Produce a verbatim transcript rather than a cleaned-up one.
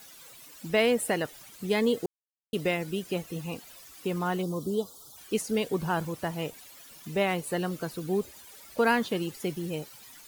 बै self यानी की बै भी कहते हैं कि माल मुबीह इसमें उधार होता है। बै सलम का सबूत कुरान शरीफ से भी है।